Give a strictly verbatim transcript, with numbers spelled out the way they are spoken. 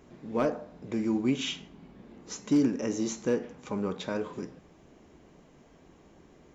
What do you wish still existed from your childhood?